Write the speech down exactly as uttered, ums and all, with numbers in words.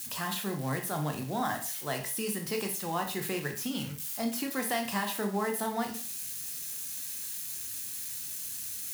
cash rewards on what you want, like season tickets to watch your favorite team, and two percent cash rewards on what